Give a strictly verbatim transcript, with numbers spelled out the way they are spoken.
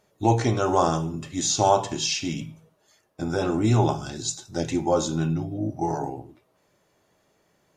Looking around, he sought his sheep, and then realized that he was in a new world.